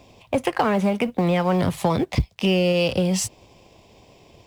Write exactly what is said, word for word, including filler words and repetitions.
Este comercial que tenía Bonafont, que es